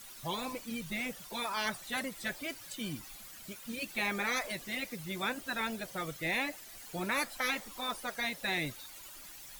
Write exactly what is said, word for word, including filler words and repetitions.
हम ई देख कऽ आश्चर्यचकित छी कि ई कैमरा एतेक जीवंत रंग सबकेँ कोना छापि कऽ सकैत अछि।